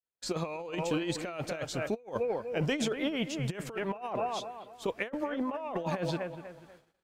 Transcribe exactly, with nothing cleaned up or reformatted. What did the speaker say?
the hull, each of these contacts the floor. And these are each different models. So every model has a